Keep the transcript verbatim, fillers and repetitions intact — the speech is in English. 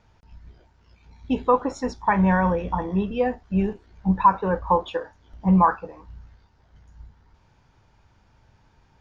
He focuses primarily on media, youth and popular culture, and marketing.